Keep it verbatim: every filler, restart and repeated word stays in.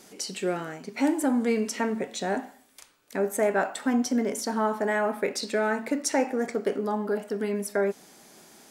to dry. Depends on room temperature. I would say about twenty minutes to half an hour for it to dry. Could take a little bit longer if the room's very...